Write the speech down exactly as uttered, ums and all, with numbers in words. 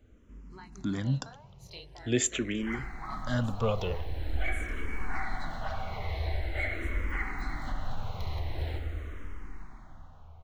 Lind, Listerine, and Brother.